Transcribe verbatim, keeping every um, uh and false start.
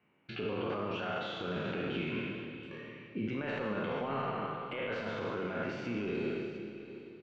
στο πρόγραμμα ΖΑΣ του Αιγύπτου. Οι τιμές των μετοχών έπεσαν στο χρηματιστήριο